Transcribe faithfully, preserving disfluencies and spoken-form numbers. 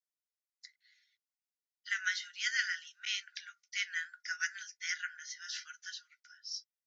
La majoria de l'aliment l'obtenen cavant el terra amb les seves fortes urpes.